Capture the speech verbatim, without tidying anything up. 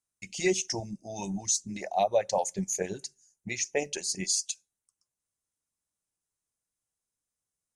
Die Kirchturmuhr wussten die Arbeiter auf dem Feld, wie spät es ist.